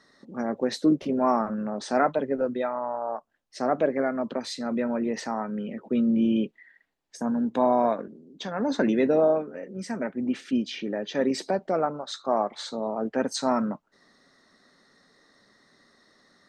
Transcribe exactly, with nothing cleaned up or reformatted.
Eh, quest'ultimo anno sarà perché dobbiamo sarà perché l'anno prossimo abbiamo gli esami e quindi stanno un po', cioè non lo so, li vedo, eh, mi sembra più difficile, cioè rispetto all'anno scorso, al terzo anno.